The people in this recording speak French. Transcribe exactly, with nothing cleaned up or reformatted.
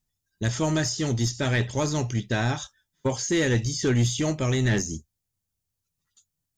La formation disparaît trois ans plus tard, forcée à la dissolution par les nazis.